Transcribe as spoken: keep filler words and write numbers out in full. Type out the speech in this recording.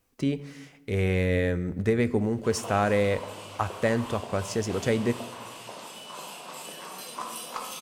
e deve comunque stare attento a qualsiasi, cioè i de-